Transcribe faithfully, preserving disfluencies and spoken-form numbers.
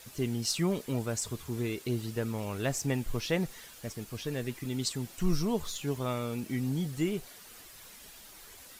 émission. On va se retrouver évidemment la semaine prochaine. La semaine prochaine avec une émission toujours sur un, une idée